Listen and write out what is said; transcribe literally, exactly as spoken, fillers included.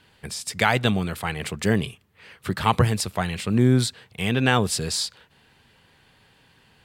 to guide them on their financial journey. For comprehensive financial news and analysis,